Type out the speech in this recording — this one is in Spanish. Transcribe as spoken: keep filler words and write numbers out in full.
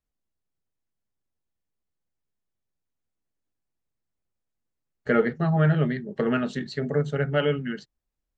Creo que es más o menos lo mismo. Por lo menos, si, si un profesor es malo en la universidad,